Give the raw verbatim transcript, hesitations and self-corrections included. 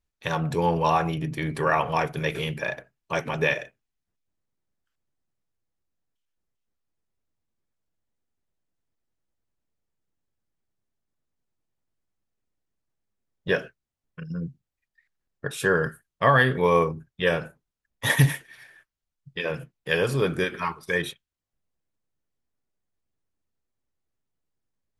and I'm doing what I need to do throughout life to make an impact, like my dad. Yeah, mhm, for sure. All right. Well, yeah. Yeah. Yeah, this was a good conversation.